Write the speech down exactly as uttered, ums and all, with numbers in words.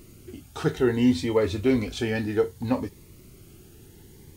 quicker and easier ways of doing it, so you ended up not with